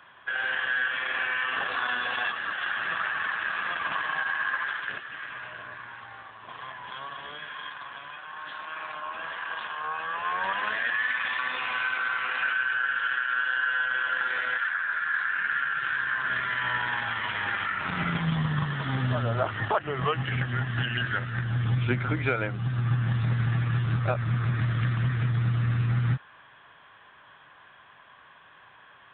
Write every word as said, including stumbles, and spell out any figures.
Pas le vol que je me suis mis là. J'ai cru que j'allais. Ah.